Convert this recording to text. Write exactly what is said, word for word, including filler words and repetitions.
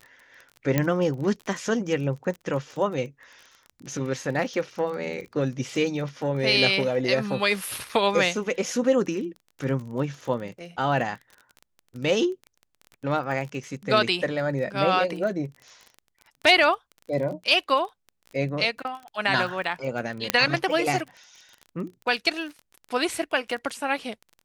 Pero no me gusta Soldier, lo encuentro fome. Su personaje es fome, con el diseño es fome, sí, la jugabilidad es fome. muy fome. Es súper útil, pero es muy fome. Sí. Ahora, Mei, lo más bacán que existe en la historia de la humanidad. Mei es Gotti. Pero, pero Echo, Echo, Echo una no, locura. Echo también. Literalmente podéis ser ¿Mm? cualquier, podéis ser cualquier personaje.